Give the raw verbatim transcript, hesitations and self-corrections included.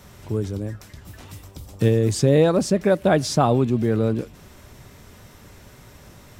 coisa, né? É, isso aí era secretário de saúde de Uberlândia.